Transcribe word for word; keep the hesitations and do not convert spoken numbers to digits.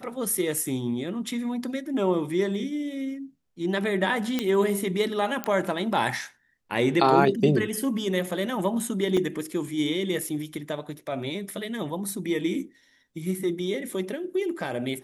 Pra você, assim, eu não tive muito medo, não. Eu vi ali e, na verdade, eu recebi ele lá na porta, lá embaixo. Aí depois Ah, eu pedi pra entendi. ele subir, né? Eu falei, não, vamos subir ali. Depois que eu vi ele, assim, vi que ele tava com equipamento, falei, não, vamos subir ali. E recebi ele, foi tranquilo, cara. Minha